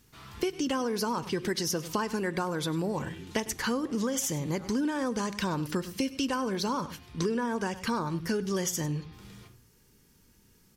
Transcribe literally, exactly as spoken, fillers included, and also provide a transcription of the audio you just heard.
fifty dollars off your purchase of five hundred dollars or more. That's code LISTEN at Blue Nile dot com for fifty dollars off. Blue Nile dot com, code LISTEN.